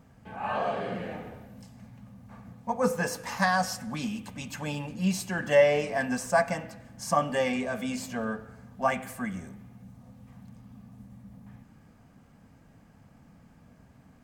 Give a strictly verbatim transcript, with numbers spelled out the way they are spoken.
Hallelujah. What was this past week between Easter Day and the second Sunday of Easter like for you?